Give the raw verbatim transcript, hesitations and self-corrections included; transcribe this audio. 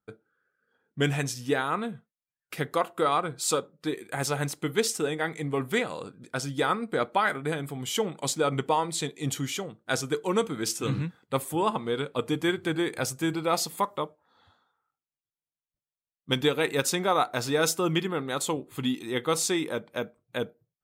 Men hans hjerne kan godt gøre det, så det, altså hans bevidsthed er ikke engang involveret. Altså hjernen bearbejder det her information, og så lader den det bare om til en intuition. Altså det er underbevidstheden, mm-hmm. der fodrer ham med det, og det er det, det, det, altså det, er det, der er så fucked up. Men det er, jeg tænker der, altså jeg er stadig midt imellem jer to, fordi jeg kan godt se, at, at, at